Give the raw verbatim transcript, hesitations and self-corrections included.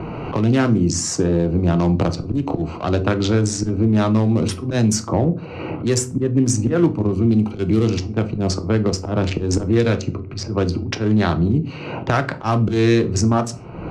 szkoleniami, z wymianą pracowników, ale także z wymianą studencką. Jest jednym z wielu porozumień, które Biuro Rzecznika Finansowego stara się zawierać i podpisywać z uczelniami, tak aby wzmacniać